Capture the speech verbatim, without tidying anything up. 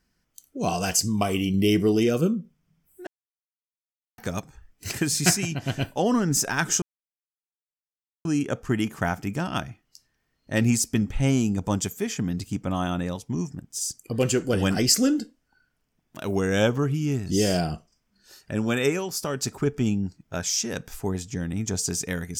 Well, that's mighty neighborly of him. Back up, because you see, Onun's actually a pretty crafty guy. And he's been paying a bunch of fishermen to keep an eye on Egil's movements. A bunch of, what, when, in Iceland? Wherever he is. Yeah. And when Egil starts equipping a ship for his journey, just as Eric is